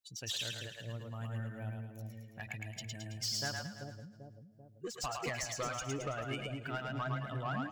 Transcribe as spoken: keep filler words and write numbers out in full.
since I started at Northern Miner around back in nineteen ninety-seven. This podcast is brought to you by the Yukon Mining Alliance.